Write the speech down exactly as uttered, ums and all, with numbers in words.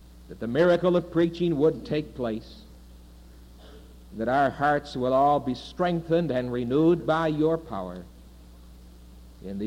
that the miracle of preaching would take place, that our hearts will all be strengthened and renewed by your power. In the